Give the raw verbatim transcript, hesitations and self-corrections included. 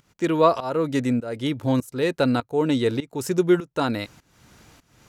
ಆರೋಗ್ಯದಿಂದಾಗಿ ಭೋಂಸ್ಲೆ ತನ್ನ ಕೋಣೆಯಲ್ಲಿ ಕುಸಿದು ಬೀಳುತ್ತಾನೆ.